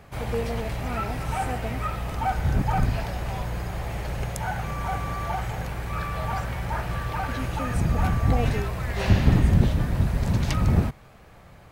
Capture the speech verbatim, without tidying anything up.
Could be a little bit higher, seven. Could you please put ready?